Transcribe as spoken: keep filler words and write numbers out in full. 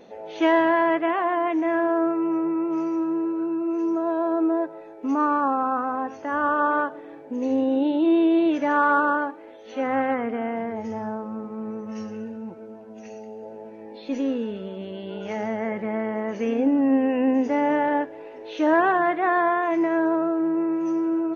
शरणं मम माता मीरा शरणं श्री अरविन्द शरणं